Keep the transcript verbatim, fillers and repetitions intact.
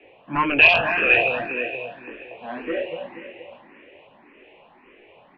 mom and dad. That's it.